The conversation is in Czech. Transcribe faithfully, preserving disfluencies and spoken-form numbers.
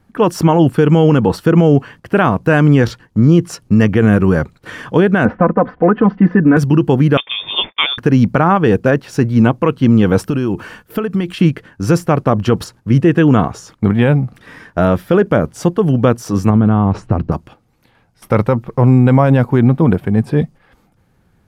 Například s malou firmou nebo s firmou, která téměř nic negeneruje. O jedné startup společnosti si dnes budu povídat, který právě teď sedí naproti mě ve studiu. Filip Mikšík ze Startup Jobs. Vítejte u nás. Dobrý den. Uh, Filipe, co to vůbec znamená startup? Startup, on nemá nějakou jednotnou definici.